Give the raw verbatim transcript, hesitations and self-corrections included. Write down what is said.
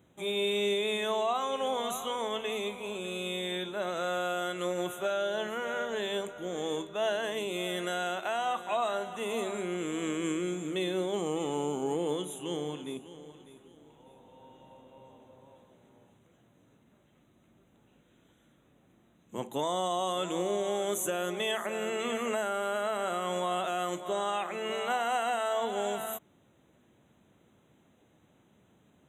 ورسله لا نفرق بين أحد من رسله وقالوا سمعنا وأطعنا